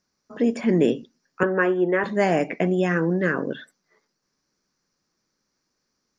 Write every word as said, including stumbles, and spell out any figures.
bryd hynny, ond mae un ar ddeg yn iawn nawr.